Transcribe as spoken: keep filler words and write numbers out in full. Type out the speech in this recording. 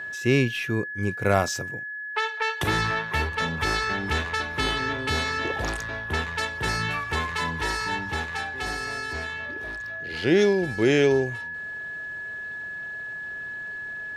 Алексеевичу Некрасову. Жил-был